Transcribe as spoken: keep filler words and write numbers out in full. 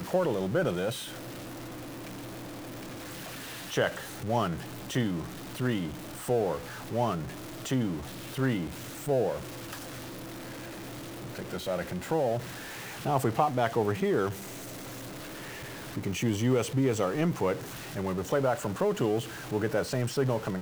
Record a little bit of this. Check. One, two, three, four. One, two, three, four. Take this out of control. Now if we pop back over here, we can choose U S B as our input, and when we play back from Pro Tools, we'll get that same signal coming